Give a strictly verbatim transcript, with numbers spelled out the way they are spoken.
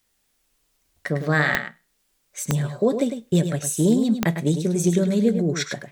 Ква! С неохотой и опасением ответила зеленая лягушка